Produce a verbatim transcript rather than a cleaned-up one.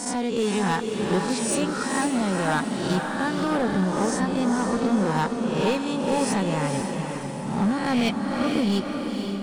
されているが、独自選区管内では一般道路との交差点のほとんどは平面交差である。このため、特に